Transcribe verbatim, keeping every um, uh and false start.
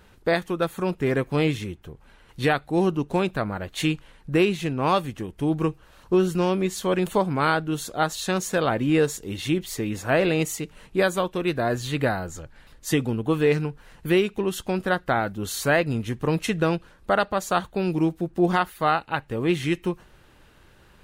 perto da fronteira com o Egito. De acordo com Itamaraty, desde nove de outubro, os nomes foram informados às chancelarias egípcia e israelense e às autoridades de Gaza. Segundo o governo, veículos contratados seguem de prontidão para passar com o grupo por Rafah até o Egito,